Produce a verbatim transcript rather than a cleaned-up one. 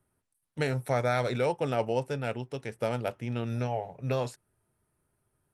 Me enfadaba. Y luego con la voz de Naruto que estaba en latino, no, no.